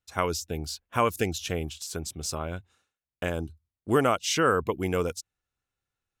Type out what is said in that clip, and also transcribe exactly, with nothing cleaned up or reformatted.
How is things? How have things changed since Messiah? And we're not sure, but we know that